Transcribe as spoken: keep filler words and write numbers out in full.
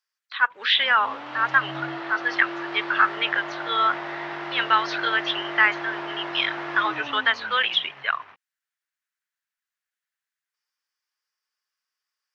他不是要搭帐篷，他是想直接把他们那个车面包车停在森林里面，然后就说在车里睡觉。